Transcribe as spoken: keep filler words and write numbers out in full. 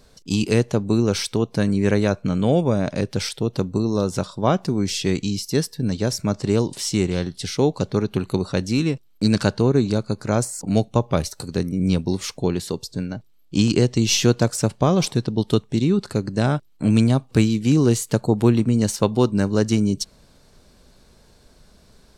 И это было что-то невероятно новое, это что-то было захватывающее, и, естественно, я смотрел все реалити-шоу, которые только выходили, и на которые я как раз мог попасть, когда не был в школе, собственно. И это еще так совпало, что это был тот период, когда у меня появилось такое более-менее свободное владение